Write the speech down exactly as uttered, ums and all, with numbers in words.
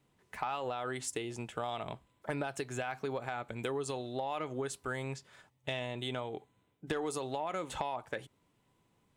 Kyle Lowry stays in Toronto. And that's exactly what happened. There was a lot of whisperings, and, you know, there was a lot of talk that